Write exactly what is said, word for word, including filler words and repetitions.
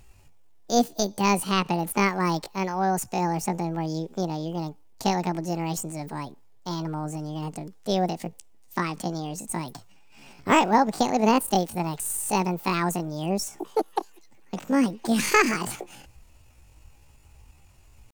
if it does happen, it's not like an oil spill or something where you, you know, you're going to kill a couple generations of, like, animals and you're going to have to deal with it for five, ten years. It's like, all right, well, we can't live in that state for the next seven thousand years. Like, my God.